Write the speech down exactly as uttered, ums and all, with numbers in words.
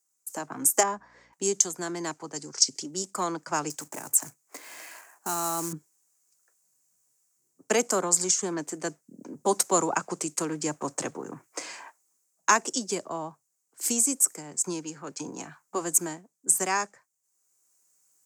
dostáva mzda, vie, čo znamená podať určitý výkon, kvalitu práce. Um, preto rozlišujeme teda podporu, akú títo ľudia potrebujú. Ak ide o fyzické znevýhodnenia, povedzme zrak,